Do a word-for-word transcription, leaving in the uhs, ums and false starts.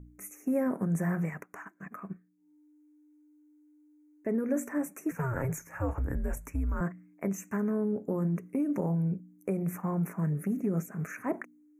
Jetzt hier unser Werbepartner kommen. Wenn du Lust hast, tiefer einzutauchen in das Thema Entspannung und Übung in Form von Videos am Schreibtisch,